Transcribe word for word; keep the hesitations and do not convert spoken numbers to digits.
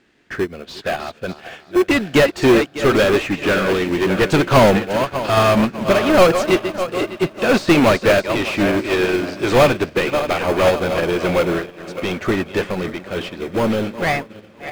treatment of staff. And we did get to sort of that issue generally. We didn't get to the comb, um, but you know, it's, it, it, it does seem like that issue is there's a lot of debate about how relevant that is and whether it's being treated differently because she's a woman. Right.